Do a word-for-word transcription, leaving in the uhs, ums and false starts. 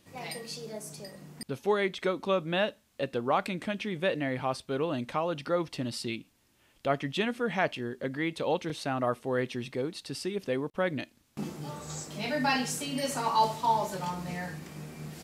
I think she does too. The four H Goat Club met at the Rockin' Country Veterinary Hospital in College Grove, Tennessee. Doctor Jennifer Hatcher agreed to ultrasound our four H'ers goats to see if they were pregnant. Can everybody see this? I'll, I'll pause it on there.